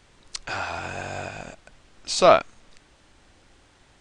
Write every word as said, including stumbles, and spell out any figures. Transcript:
Uh, so,